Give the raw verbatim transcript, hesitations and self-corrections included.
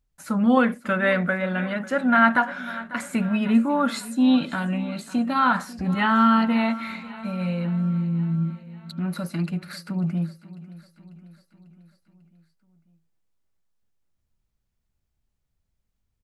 Passo molto tempo della mia giornata a seguire i corsi all'università, a studiare. ehm, non so se anche tu studi.